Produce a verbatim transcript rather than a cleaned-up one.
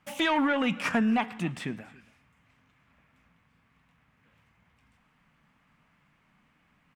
feel really connected to them.